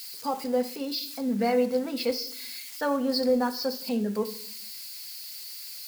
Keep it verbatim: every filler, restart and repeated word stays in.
popular fish and very delicious, though usually not sustainable.